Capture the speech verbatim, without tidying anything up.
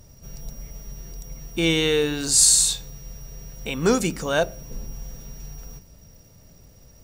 is a movie clip